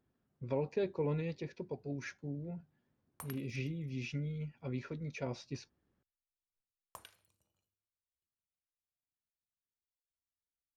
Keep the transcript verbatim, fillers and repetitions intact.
Velké kolonie těchto papoušků žijí v jižní a východní části Spojených států.